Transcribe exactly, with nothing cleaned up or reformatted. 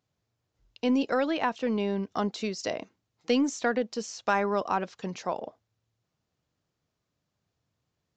In the early afternoon on Tuesday, things started to spiral out of control.